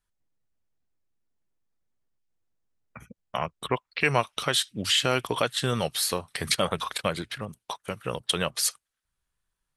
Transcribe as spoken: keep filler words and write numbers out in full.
아, 그렇게 막 하시, 무시할 것 같지는 없어. 괜찮아. 걱정하실 필요는, 걱정할 필요는 없- 전혀 없어.